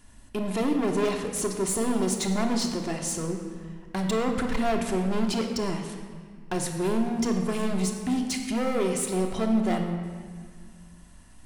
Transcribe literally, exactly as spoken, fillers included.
In vain were the efforts of the sailors to manage the vessel, and all prepared for immediate death, as wind and waves beat furiously upon them.